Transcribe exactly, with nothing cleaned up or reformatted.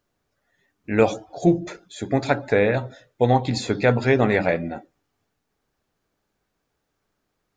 Leurs croupes se contractèrent pendant qu'ils se cabraient dans les rênes.